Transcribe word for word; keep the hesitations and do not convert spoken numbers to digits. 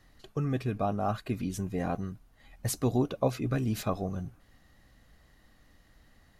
unmittelbar nachgewiesen werden, es beruht auf Überlieferungen.